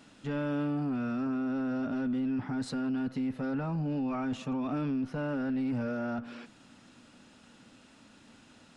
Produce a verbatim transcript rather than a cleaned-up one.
جاء بالحسنة فله عشر أمثالها